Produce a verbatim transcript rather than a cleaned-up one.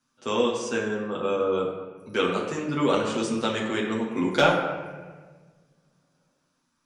To jsem uh, byl na Tinderu a našel jsem tam jako jednoho kluka.